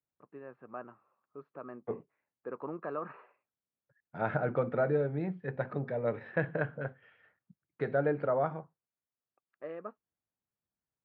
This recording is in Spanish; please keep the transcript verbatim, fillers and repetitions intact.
Fin de semana, justamente, pero con un calor. Ah, al contrario de mí, estás con calor. ¿Qué tal el trabajo? Eh,